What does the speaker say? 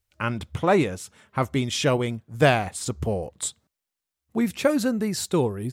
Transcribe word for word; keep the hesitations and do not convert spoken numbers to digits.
and players have been showing their support. We've chosen these stories